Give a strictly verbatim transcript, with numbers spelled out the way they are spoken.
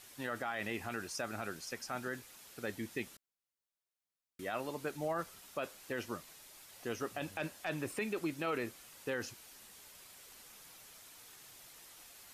you know, a guy in eight hundred to seven hundred to six hundred, because I do think he out a little bit more, but there's room. There's room. And, and, and the thing that we've noted, there's